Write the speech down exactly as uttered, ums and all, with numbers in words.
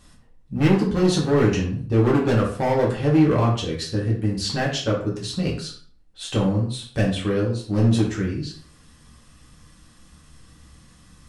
Near the place of origin, there would have been a fall of heavier objects that had been snatched up with the snakes: stones, fence rails, limbs of trees.